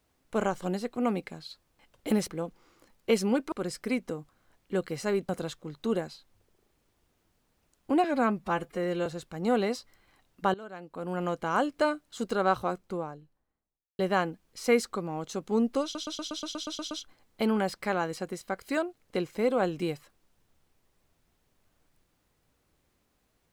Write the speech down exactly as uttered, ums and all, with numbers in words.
por razones económicas. En ejemplo, es muy por escrito, lo que es habitual en otras culturas. Una gran parte de los españoles valoran con una nota alta su trabajo actual. Le dan seis coma ocho puntos en una escala de satisfacción del cero al diez.